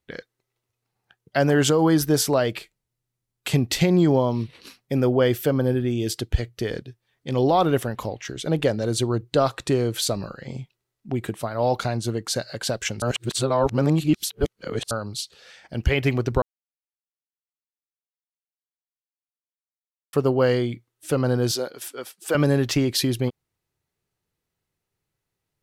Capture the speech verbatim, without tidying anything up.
it. And there's always this like continuum in the way femininity is depicted in a lot of different cultures. And again, that is a reductive summary. We could find all kinds of ex- exceptions terms and painting with the broad for the way feminism, f- femininity, excuse me,